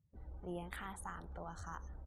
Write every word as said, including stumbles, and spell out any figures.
เลี้ยงค่ะสามตัวค่ะ